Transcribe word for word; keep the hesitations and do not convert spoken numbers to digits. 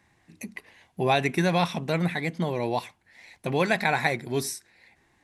وبعد كده بقى حضرنا حاجتنا وروحنا. طب اقول لك على حاجه، بص،